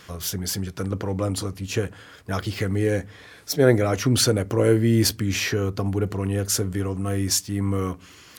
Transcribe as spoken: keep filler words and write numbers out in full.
Si myslím, že tenhle problém, co se týče nějaký chemie, směrem k hráčům se neprojeví, spíš tam bude pro ně, jak se vyrovnají s tím